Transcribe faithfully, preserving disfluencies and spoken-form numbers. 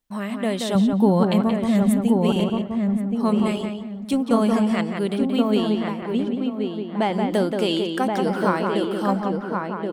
Hóa đời sống của Epoch Times tiếng Việt. Hôm nay, chúng tôi hân hạnh gửi đến quý vị bài viết Bệnh tự kỷ có chữa khỏi được không?